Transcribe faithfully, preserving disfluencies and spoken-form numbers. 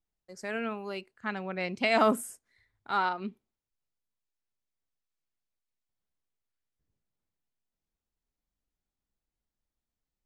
So I don't know, like, kind of what it entails. Um,